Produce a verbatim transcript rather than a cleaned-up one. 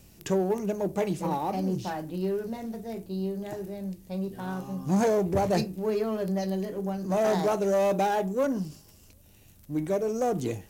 tall and them old penny farthings. Penny do you remember that? Do you know them penny farthings? My old brother. Big wheel and then a little one. My old brother Herb had one. We got a lodger.